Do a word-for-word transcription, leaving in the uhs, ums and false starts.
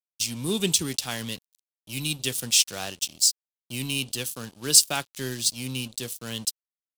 As you move into retirement, you need different strategies. You need different risk factors. You need different